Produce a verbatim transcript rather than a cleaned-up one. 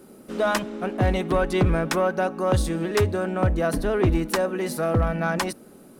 Down on anybody, my brother, cause you really don't know their story. They tell bliss around and it's